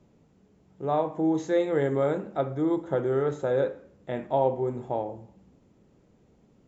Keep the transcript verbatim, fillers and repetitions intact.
Lau Poo Seng Raymond Abdul Kadir Syed and Aw Boon Haw